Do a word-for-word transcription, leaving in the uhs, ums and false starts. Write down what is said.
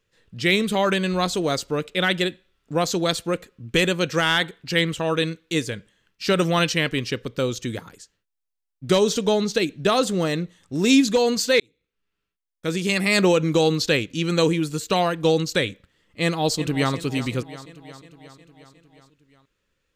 James Harden and Russell Westbrook, and I get it, Russell Westbrook, bit of a drag. James Harden isn't. Should have won a championship with those two guys. Goes to Golden State, does win, leaves Golden State because he can't handle it in Golden State, even though he was the star at Golden State. And also, and to be also, honest with you, because